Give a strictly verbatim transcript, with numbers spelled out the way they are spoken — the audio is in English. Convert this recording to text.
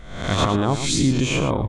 I shall now proceed to show